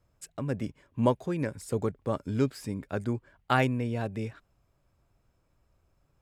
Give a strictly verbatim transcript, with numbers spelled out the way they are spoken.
ꯑꯃꯗꯤ ꯃꯈꯣꯏꯅ ꯁꯧꯒꯠꯄ ꯂꯨꯞꯁꯤꯡ ꯑꯗꯨ ꯑꯥꯏꯟꯅ ꯌꯥꯗꯦ